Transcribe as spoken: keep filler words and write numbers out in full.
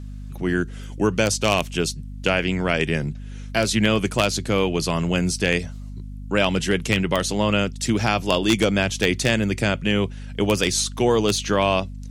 We're we're best off just diving right in. As you know, the Clásico was on Wednesday. Real Madrid came to Barcelona to have La Liga match day ten in the Camp Nou. It was a scoreless draw.